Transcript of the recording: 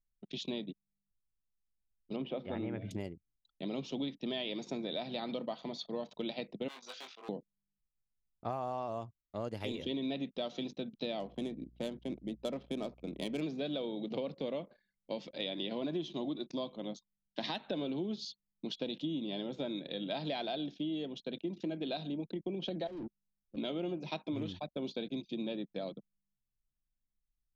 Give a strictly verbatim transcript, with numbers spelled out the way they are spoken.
مفيش نادي. مالهمش اصلا. يعني ايه مفيش نادي؟ يعني مالهمش وجود اجتماعي، يعني مثلا زي الاهلي عنده اربع خمس فروع في كل حته، بيراميدز ده فيه فروع. اه اه اه اه دي فين حقيقة. فين النادي بتاعه، فين الاستاد بتاعه، فين ال- فاهم فين بيتدرب فين اصلا؟ يعني بيراميدز ده لو دورت وراه، هو ف- يعني هو نادي مش موجود اطلاقا اصلا. فحتى ملهوش مشتركين، يعني مثلا الاهلي على الاقل فيه مشتركين في النادي الاهلي ممكن يكونوا مشجعين، انما بيراميدز حتى ملوش امم حتى مشتركين في النادي بتاعه ده.